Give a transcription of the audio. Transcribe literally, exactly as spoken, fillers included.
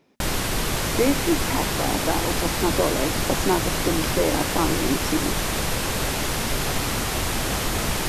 Beth yw pethau fel os Nadolig, os nad oes dim lle ar ganu i ti?